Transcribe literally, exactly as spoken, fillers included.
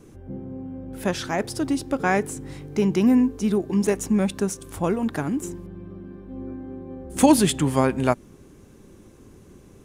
Verschreibst du dich bereits den Dingen, die du umsetzen möchtest, voll und ganz? Vorsicht, du Waldenlappen!